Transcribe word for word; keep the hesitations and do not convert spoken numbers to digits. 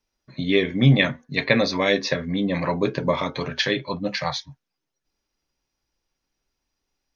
Є вміння, яке називається вмінням робити багато речей одночасно.